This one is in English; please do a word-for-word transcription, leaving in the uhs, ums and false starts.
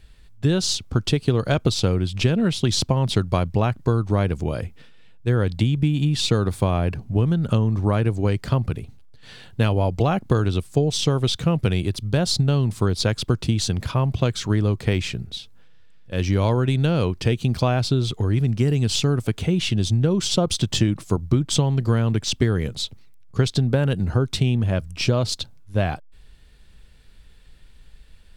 This particular episode is generously sponsored by Blackbird Right-of-Way. They're a D B E-certified, women-owned right-of-way company. Now, while Blackbird is a full-service company, it's best known for its expertise in complex relocations. As you already know, taking classes or even getting a certification is no substitute for boots-on-the-ground experience. Kristen Bennett and her team have just that.